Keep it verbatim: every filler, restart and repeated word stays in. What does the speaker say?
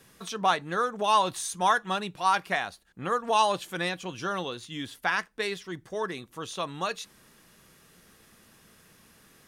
Sponsored by NerdWallet's Smart Money Podcast. NerdWallet's financial journalists use fact-based reporting for some much